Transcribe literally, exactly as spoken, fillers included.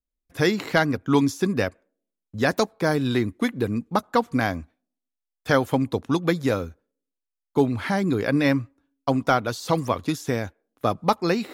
Thấy Kha Nghịch Luân xinh đẹp, Giả Tóc Cai liền quyết định bắt cóc nàng. Theo phong tục lúc bấy giờ, cùng hai người anh em, ông ta đã xông vào chiếc xe và bắt lấy